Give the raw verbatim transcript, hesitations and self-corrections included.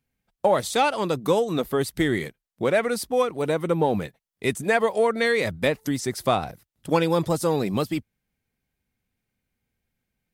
Or a shot on the goal in the first period. Whatever the sport, whatever the moment. It's never ordinary at Bet three sixty-five. twenty-one plus only. Must be